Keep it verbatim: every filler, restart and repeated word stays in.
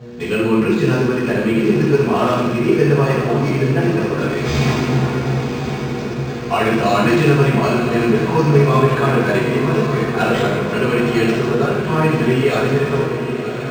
നിങ്ങൾ കോൺഗ്രസ് ജനാധിപത്യ നന്മയിൽ എന്തെങ്കിലും ആറാം തീയതി ബന്ധമായ ഭൂമിയിൽ നയിക്കപ്പെടவே அடுத்த ஆண்டு ஜனவரி மாதத்தில் கோதுமை மாவிற்கான கரையை அரசாங்கம் நடவடிக்கை எடுத்துள்ளதால் பாலின் விலையை அதிகரிக்க